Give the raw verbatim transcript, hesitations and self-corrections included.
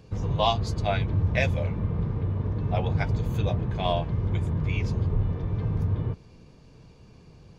the last time ever I will have to fill up a car with diesel.